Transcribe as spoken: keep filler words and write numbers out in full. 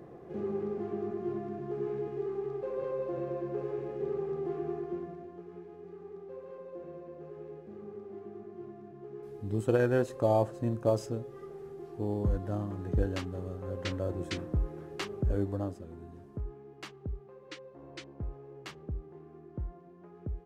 दूसरा ये काफ सीन कस वो इदा लिखा जाता वा डंडा तुसी यह भी बना सकते।